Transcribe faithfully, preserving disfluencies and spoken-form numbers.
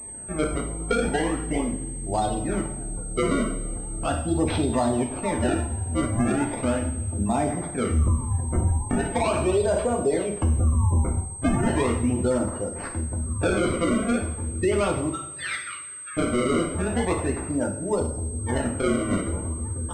Aqui você vai escrever mais estranho. Fazer também as mudanças. Pelas... Como você tinha duas,